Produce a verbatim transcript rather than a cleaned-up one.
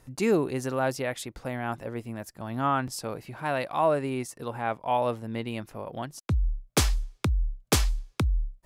do is it allows you to actually play around with everything that's going on. So if you highlight all of these, it'll have all of the MIDI info at once.